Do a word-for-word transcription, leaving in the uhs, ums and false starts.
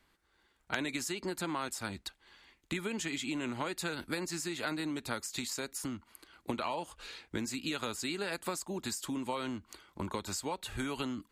Eine gesegnete Mahlzeit, die wünsche ich Ihnen heute, wenn Sie sich an den Mittagstisch setzen und auch, wenn Sie Ihrer Seele etwas Gutes tun wollen und Gottes Wort hören